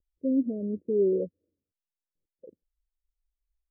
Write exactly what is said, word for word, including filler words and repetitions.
asking him to